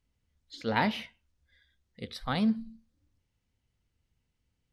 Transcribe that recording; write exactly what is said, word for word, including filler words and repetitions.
slash, it's fine.